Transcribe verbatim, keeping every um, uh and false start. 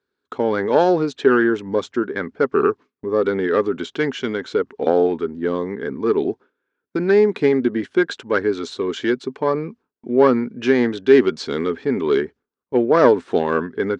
calling all his terriers Mustard and Pepper, without any other distinction except old and young and little, the name came to be fixed by his associates upon one James Davidson of Hindley, a wild farm in the